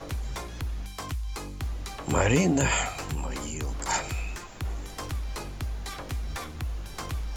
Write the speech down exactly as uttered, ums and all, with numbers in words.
Марина Могилка.